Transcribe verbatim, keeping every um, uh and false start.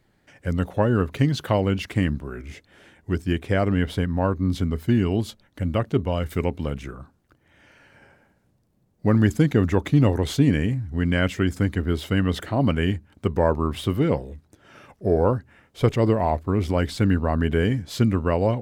and the choir of King's College, Cambridge, with the Academy of Saint Martin's in the Fields, conducted by Philip Ledger. When we think of Gioachino Rossini, we naturally think of his famous comedy, The Barber of Seville, or such other operas like Semiramide, Cinderella,